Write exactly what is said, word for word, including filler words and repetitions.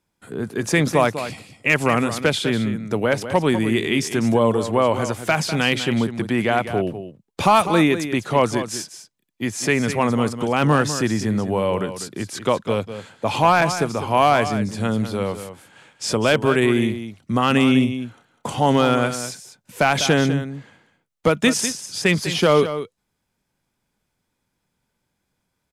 It, it seems like everyone, especially in the West, probably the Eastern world as well, has a fascination with the Big Apple. Partly it's because it's it's seen as one of the most glamorous cities in the world. It's it's got the the highest of the highs in terms of celebrity, money, commerce, fashion. But this seems to show